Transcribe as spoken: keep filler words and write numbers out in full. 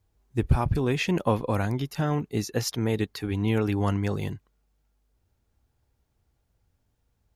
The population of Orangitown is estimated to be nearly one million.